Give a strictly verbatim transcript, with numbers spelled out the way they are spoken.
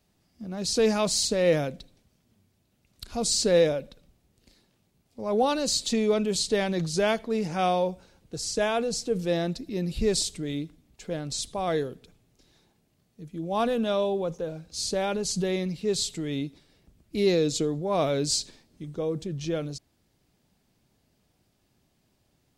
And I say, how sad. How sad. Well, I want us to understand exactly how the saddest event in history transpired. If you want to know what the saddest day in history is or was, you go to Genesis.